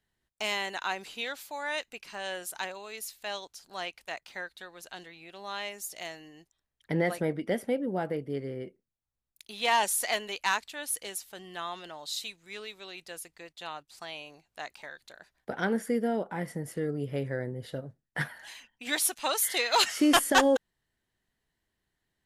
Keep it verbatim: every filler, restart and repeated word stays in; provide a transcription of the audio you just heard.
And I'm here for it because I always felt like that character was underutilized and And that's like maybe that's maybe why they did it. yes, and the actress is phenomenal. She really, really does a good job playing that character. But honestly though, I sincerely hate her in this show. You're supposed to. She's so